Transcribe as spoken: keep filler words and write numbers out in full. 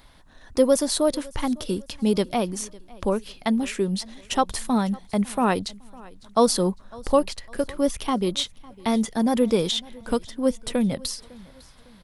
There was a sort of pancake made of eggs, pork, and mushrooms chopped fine and fried. Also, pork cooked with cabbage, and another dish cooked with turnips.